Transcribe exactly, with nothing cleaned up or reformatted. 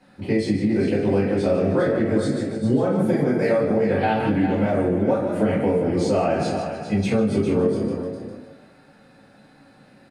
K C D that get the Lakers out of the break, because one thing that they are going to have to do, no matter what Frank Vogel decides in terms of DeRozan,